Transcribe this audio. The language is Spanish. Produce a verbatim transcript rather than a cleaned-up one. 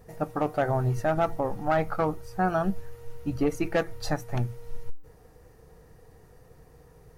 Está protagonizada por Michael Shannon y Jessica Chastain.